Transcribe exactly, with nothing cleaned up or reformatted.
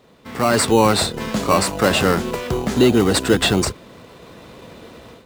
Price wars, cost pressure, legal restrictions,